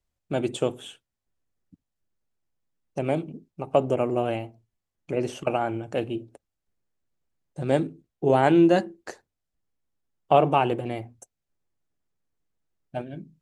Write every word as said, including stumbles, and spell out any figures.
ما بتشوفش. تمام، لا قدر الله يعني، بعيد الشر عنك اكيد. تمام، وعندك اربع لبنات. تمام.